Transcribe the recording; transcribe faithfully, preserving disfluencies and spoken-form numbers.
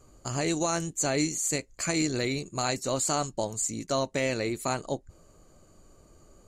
喺灣仔石溪里買左三磅士多啤梨返屋